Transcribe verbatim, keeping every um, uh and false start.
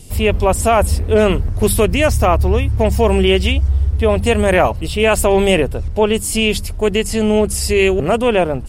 fie plasați în custodia statului, conform legii, pe un termen real. Deci ei asta o merită. Polițiști, codeținuți, în al doilea rând,